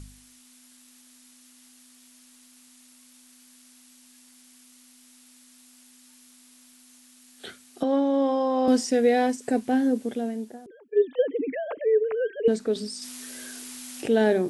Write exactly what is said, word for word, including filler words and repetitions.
Oh, se había escapado por la ventana. Las cosas. Claro.